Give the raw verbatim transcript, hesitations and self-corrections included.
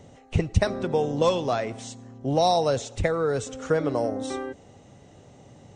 contemptible lowlifes, lawless terrorist criminals.